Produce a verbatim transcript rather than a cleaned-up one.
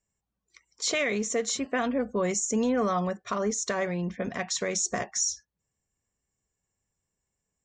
Sherry said she found her voice singing along with Polly Styrene from X-Ray Spex.